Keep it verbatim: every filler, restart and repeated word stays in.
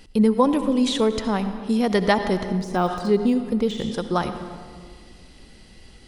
In a wonderfully short time, he had adapted himself to the new conditions of life.